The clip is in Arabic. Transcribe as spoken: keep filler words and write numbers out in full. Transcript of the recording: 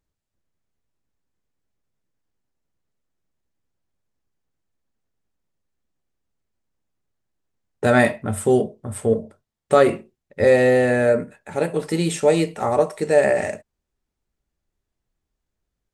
تمام، مفهوم مفهوم. طيب، آه، حضرتك قلت لي شوية أعراض كده.